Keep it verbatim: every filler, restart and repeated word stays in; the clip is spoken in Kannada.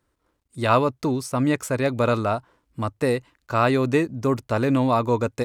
ಯಾವತ್ತೂ ಸಮಯಕ್ ಸರ್ಯಾಗ್ ಬರಲ್ಲ ಮತ್ತೆ ಕಾಯೋದೇ ದೊಡ್ಡ್ ತಲೆನೋವ್ ಆಗೋಗತ್ತೆ.